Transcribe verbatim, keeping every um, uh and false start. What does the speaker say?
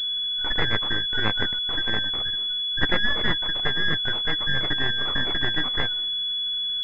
Przepraszam, poratek psychologiczny. I tak dzisiaj przedstawimy postaci naszego dzisiejszego gościa,